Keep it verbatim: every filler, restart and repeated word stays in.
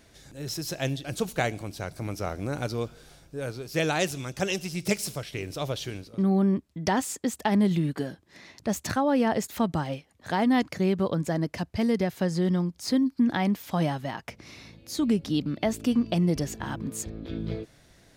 Es ist ein, ein Zupfgeigenkonzert, kann man sagen, ne? Also, also sehr leise, man kann endlich die Texte verstehen, ist auch was Schönes. Nun, das ist eine Lüge. Das Trauerjahr ist vorbei. Reinhard Grebe und seine Kapelle der Versöhnung zünden ein Feuerwerk. Zugegeben, erst gegen Ende des Abends.